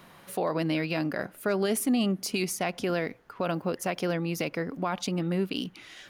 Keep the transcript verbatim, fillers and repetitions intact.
for when they were younger, for listening to secular, quote unquote, secular music or watching a movie.